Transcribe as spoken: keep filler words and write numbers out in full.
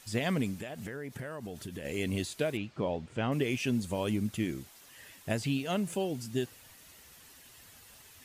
examining that very parable today in his study called Foundations Volume two. As he unfolds this